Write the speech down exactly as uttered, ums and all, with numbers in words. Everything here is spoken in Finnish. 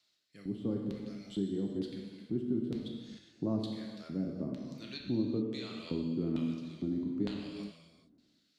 joku soittaa musiikin opiskelu. Pystyykö se laskemaan tai vertaamaan? No nyt mulla on piano ollut työnä. Mä niinku piano